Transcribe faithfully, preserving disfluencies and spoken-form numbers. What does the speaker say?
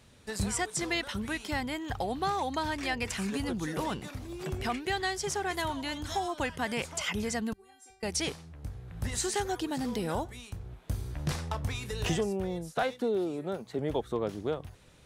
이삿짐을 방불케 하는 어마어마한 양의 장비는 물론 변변한 시설 하나 없는 허허 벌판에 자리를 잡는 모양새까지 수상하기만 한데요. 기존 사이트는 재미가 없어가지고요.